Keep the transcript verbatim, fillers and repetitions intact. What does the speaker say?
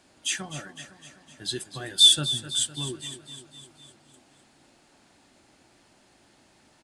charred as if by a sudden explosion.